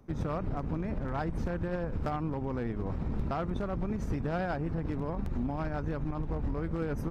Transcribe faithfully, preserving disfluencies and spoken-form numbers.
পিছত আপুনি ৰাইট সাইডে টাৰ্ন ল'ব লাগিব। তাৰ পিছত আপুনি সিধাই আহি থাকিব। মই আজি আপোনালোকক লৈ গৈ আছো